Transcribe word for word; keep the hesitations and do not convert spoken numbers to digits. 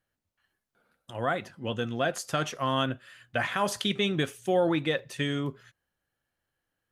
All right. Well, then let's touch on the housekeeping before we get to